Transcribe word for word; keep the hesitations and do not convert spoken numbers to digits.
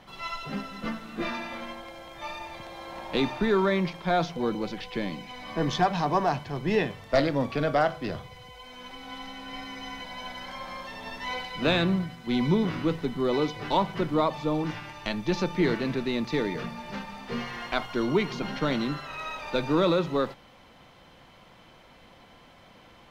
A prearranged password was exchanged. امشب هوا مهتابیه. ولی ممکنه برف بیاد. Then we moved with the guerrillas off the drop zone and disappeared into the interior. After weeks of training, the guerrillas were